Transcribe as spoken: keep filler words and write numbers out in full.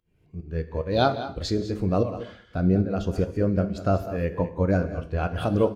de Corea, presidente fundador también de la Asociación de Amistad eh, con Corea del Norte. Alejandro,